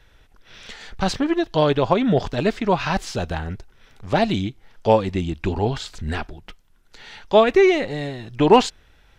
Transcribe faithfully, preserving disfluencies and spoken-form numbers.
پس می‌بینید قاعده های مختلفی رو حدس زدند ولی قاعده درست نبود. قاعده درست